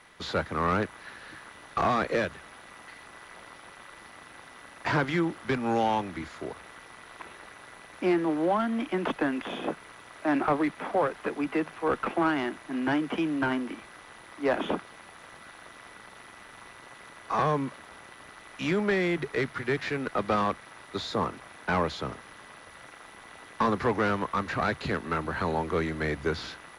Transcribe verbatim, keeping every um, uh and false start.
A second, all right? Uh, Ed, have you been wrong before? In one instance, and a report that we did for a client in nineteen ninety, yes. Um, you made a prediction about the sun, our sun. On the program, I'm try I can't remember how long ago you made this.